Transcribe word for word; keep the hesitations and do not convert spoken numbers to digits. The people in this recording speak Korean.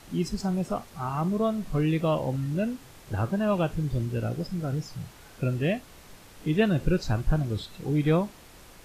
이 세상에서 아무런 권리가 없는 나그네와 같은 존재라고 생각했습니다. 그런데 이제는 그렇지 않다는 것이죠. 오히려